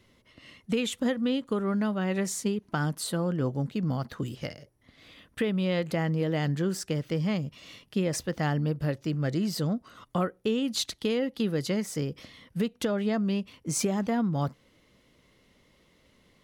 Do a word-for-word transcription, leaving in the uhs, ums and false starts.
देश भर में कोरोना वायरस से पाँच सौ लोगों की मौत हुई है। प्रीमियर डैनियल एंड्रूज कहते हैं कि अस्पताल में भर्ती मरीजों और एज्ड केयर की वजह से विक्टोरिया में ज़्यादा मौत